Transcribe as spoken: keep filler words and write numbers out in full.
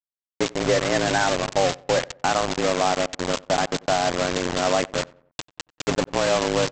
we can get in and out of the hole quick. I don't do a lot of you know, side to side running. I like to get the play on the list